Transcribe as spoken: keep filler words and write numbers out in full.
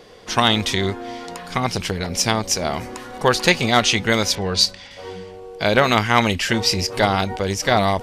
trying to concentrate on Cao Cao. Of course, taking out Shi Grimace Force, I don't know how many troops he's got, but he's got